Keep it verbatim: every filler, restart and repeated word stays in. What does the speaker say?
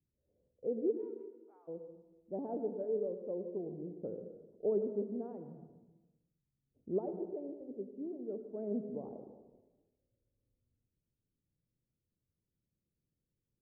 If you have a spouse that has a very low social meter, or just is not like the same things that you and your friends like,